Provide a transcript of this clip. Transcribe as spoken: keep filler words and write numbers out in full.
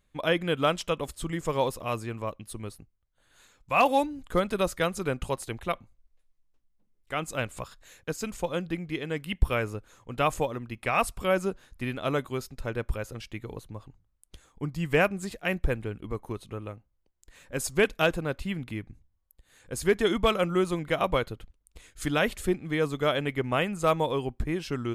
im eigenen Land statt auf Zulieferer aus Asien warten zu müssen. Warum könnte das Ganze denn trotzdem klappen? Ganz einfach. Es sind vor allen Dingen die Energiepreise und da vor allem die Gaspreise, die den allergrößten Teil der Preisanstiege ausmachen. Und die werden sich einpendeln über kurz oder lang. Es wird Alternativen geben. Es wird ja überall an Lösungen gearbeitet. Vielleicht finden wir ja sogar eine gemeinsame europäische Lösung.